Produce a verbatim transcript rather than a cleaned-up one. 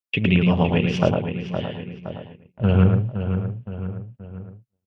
de grilo normalmente, sabe? Aham, aham, aham, aham.